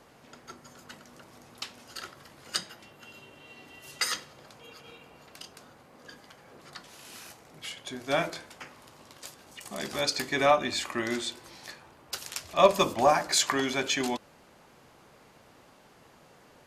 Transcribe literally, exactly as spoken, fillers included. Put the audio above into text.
Do that. It's probably best to get out these screws. Of the black screws that you will